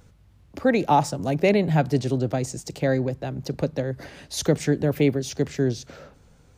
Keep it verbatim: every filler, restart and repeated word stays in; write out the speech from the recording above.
pretty awesome. Like, they didn't have digital devices to carry with them to put their scripture, their favorite scriptures